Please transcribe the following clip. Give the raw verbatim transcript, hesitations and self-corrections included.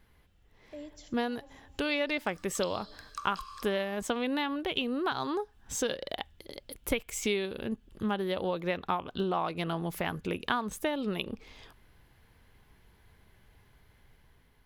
Men då är det faktiskt så att eh, som vi nämnde innan så täcks ju Maria Ågren av lagen om offentlig anställning.